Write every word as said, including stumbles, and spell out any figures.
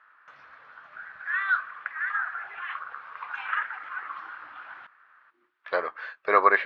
Claro, pero por ejemplo,